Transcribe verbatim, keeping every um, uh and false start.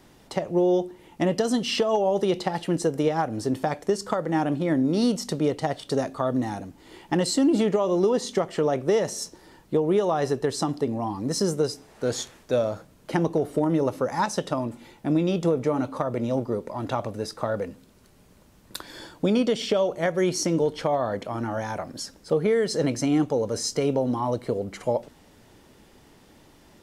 rule, and it doesn't show all the attachments of the atoms. In fact, this carbon atom here needs to be attached to that carbon atom. And as soon as you draw the Lewis structure like this, you'll realize that there's something wrong. This is the, the, the chemical formula for acetone, and we need to have drawn a carbonyl group on top of this carbon. We need to show every single charge on our atoms. So here's an example of a stable molecule.